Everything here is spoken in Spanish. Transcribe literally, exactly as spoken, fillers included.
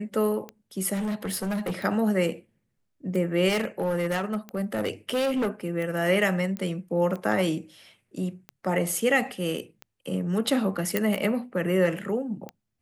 momento quizás las personas dejamos de, de ver o de darnos cuenta de qué es lo que verdaderamente importa y, y pareciera que en muchas ocasiones hemos perdido el rumbo.